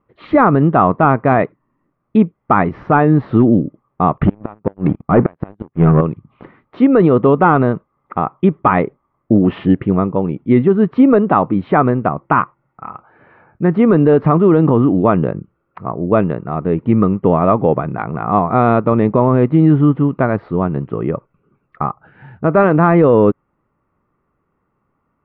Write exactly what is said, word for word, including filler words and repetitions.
厦门岛大概一百三十五啊平方公里啊，一百三十五平方公里。金门有多大呢？啊，一百五十平方公里，也就是金门岛比厦门岛大啊。那金门的常住人口是五万人啊，五万人啊，对，金门大到五万人了啊。啊，当年观光业进入输出大概十万人左右啊。那当然它还有